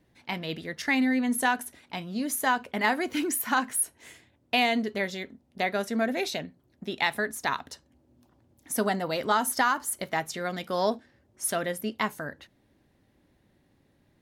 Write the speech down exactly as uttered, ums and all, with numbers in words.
and maybe your trainer even sucks, and you suck, and everything sucks, and there's your there goes your motivation. The effort stopped. So when the weight loss stops, if that's your only goal, so does the effort.